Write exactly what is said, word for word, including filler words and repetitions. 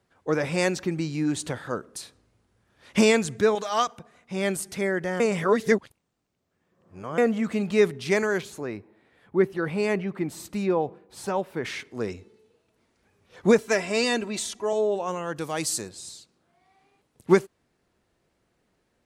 or the hands can be used to hurt. Hands build up, hands tear down. And you can give generously. With your hand, you can steal selfishly. With the hand, we scroll on our devices. With